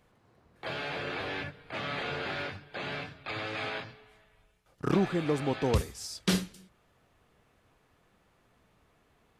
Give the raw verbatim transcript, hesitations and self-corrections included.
Rugen los motores.